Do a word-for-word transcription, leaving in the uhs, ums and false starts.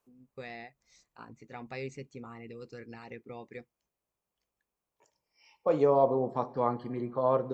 Comunque, anzi, tra un paio di settimane devo tornare proprio. Poi io avevo fatto anche, mi ricordo,